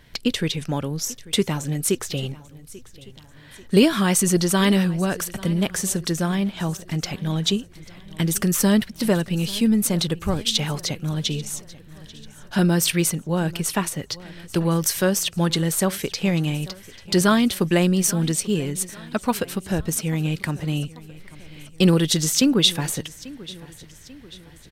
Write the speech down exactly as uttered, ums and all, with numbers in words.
Iterative Models, two thousand sixteen. Leah Heiss is a designer who works at the nexus of design, health and technology and is concerned with developing a human-centred approach to health technologies. Her most recent work is Facet, the world's first modular self-fit hearing aid, designed for Blamey Saunders Hears, a profit-for-purpose hearing aid company. In order to distinguish Facet